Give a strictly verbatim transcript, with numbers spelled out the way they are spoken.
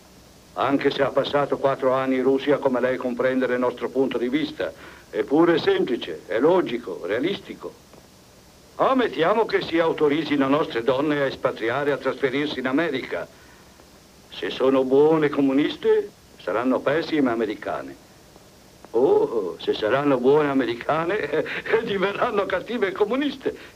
Anche se ha passato quattro anni in Russia, come lei comprendere il nostro punto di vista, eppure è semplice, è logico, realistico. Ammettiamo che si autorizzino nostre donne a espatriare, a trasferirsi in America. Se sono buone comuniste, saranno pessime americane. O, se saranno buone americane, diverranno cattive comuniste.